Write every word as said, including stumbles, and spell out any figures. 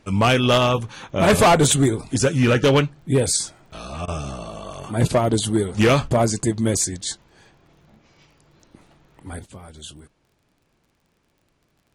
My love. Uh, My Father's Will. Is that, you like that one? Yes. Ah. My Father's Will. Yeah. Positive message. My Father's Will.